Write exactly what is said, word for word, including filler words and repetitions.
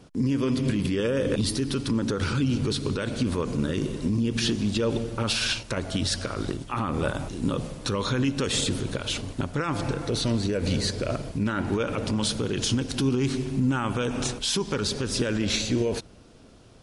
Niewątpliwie Instytut Meteorologii i Gospodarki Wodnej nie przewidział aż takiej skali, ale no, trochę litości wykażą. Naprawdę to są zjawiska nagłe, atmosferyczne, których nawet superspecjaliści